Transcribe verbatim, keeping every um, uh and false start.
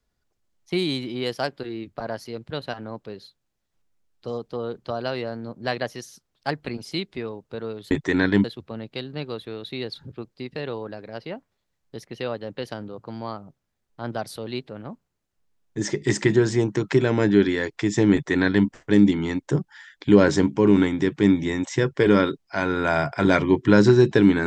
Sí, y, y exacto, y para siempre, o sea, no, pues todo, todo, toda la vida, no, la gracia es al principio, pero es- Y tiene el, im- se supone que el negocio sí es fructífero, la gracia es que se vaya empezando como a andar solito, ¿no? es que, es que yo siento que la mayoría que se meten al emprendimiento lo hacen por una independencia, pero al- a la- a largo plazo se terminan